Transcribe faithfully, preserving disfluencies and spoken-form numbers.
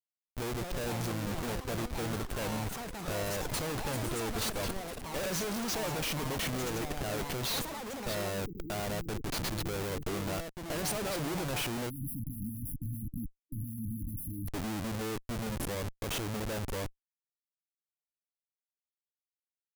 All the pens and you know, bloody pulling with the pens. Uh, it's always fun to do all this stuff. It's, it's the sort of mission that makes you really like the characters, uh, and I think this is very well doing that. And it's like that woman issue, you know, that you, you know, you mean for, or should you mean for.